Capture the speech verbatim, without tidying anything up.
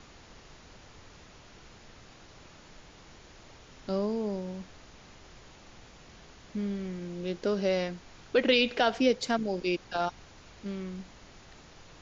ओह। हम्म, ये तो है। बट रेट काफी अच्छा मूवी था। हम्म।